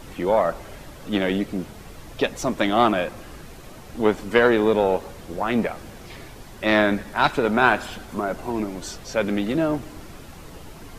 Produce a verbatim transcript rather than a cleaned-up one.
if you are, you know, you can get something on it with very little wind up. And after the match, my opponent was, said to me, you know,